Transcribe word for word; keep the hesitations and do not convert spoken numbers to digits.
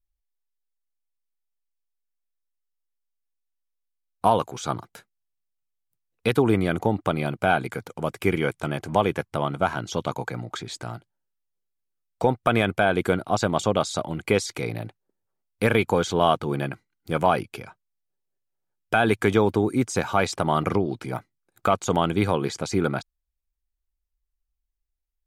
Alkusanat. Etulinjan komppanian päälliköt ovat kirjoittaneet valitettavan vähän sotakokemuksistaan. Komppanian päällikön asema sodassa on keskeinen, erikoislaatuinen ja vaikea. Päällikkö joutuu itse haistamaan ruutia, katsomaan vihollista silmästä